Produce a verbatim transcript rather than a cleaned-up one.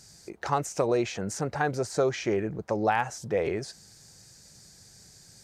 constellations, sometimes associated with the last days.